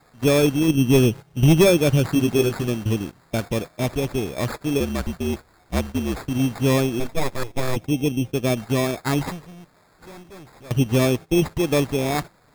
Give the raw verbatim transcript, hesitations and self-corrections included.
জয় দিয়ে নিজের বিজয় গাথা শুরু করেছিলেন ধোনি। তারপর একে একে অস্ট্রেলিয়ার মাটিতে একদিনের সিরিজ জয়, ক্রিকেট বিশ্বকাপ জয়, আইসিসি চ্যাম্পিয়ন্স ট্রফি জয়, টেস্টে দলকে এক